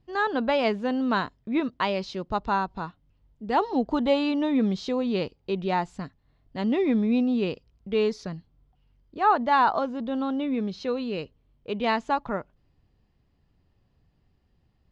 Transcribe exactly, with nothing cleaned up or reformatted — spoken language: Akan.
n'ano bɛyɛ dzen ma wim ayɛ hyew papaapa. Dɛm mukuda yi no wim hyew yɛ aduasa, na ne wim nwin yɛ duesuon. Yɛwda a odzi do no ne wim hyew yɛ aduasa kor.